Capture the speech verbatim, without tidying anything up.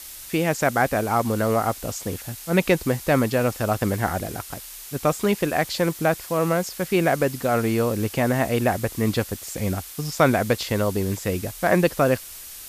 فيها سبعة ألعاب منوعة بتصنيفها، وأنا كنت مهتم أجرب ثلاثة منها على الأقل. لتصنيف الأكشن بلاتفورمرز ففي لعبة جانريو اللي كانها أي لعبة نينجا في التسعينات، خصوصا لعبة شينوبي من سيجا. فعندك طريق